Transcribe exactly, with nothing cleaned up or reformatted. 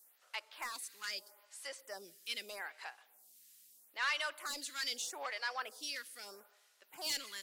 a caste-like system in America. Now, I know time's running short, and I want to hear from the panelists.